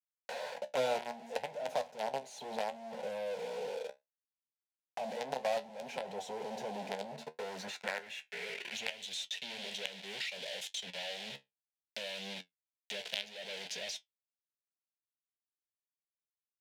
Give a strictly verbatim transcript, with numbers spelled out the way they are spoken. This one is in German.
Ähm, hängt einfach damit zusammen, äh, am Ende war die Menschheit doch so intelligent, äh, sich, glaube ich, äh, so ein System und so einen Wohlstand aufzubauen, ähm, der quasi aber jetzt erst